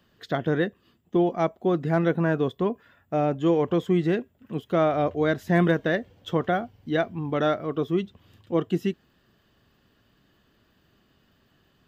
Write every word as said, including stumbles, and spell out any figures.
Starter है। तो आपको ध्यान रखना है दोस्तों, जो ऑटो स्विच है उसका वायर सेम रहता है, छोटा या बड़ा ऑटो स्विच, और किसी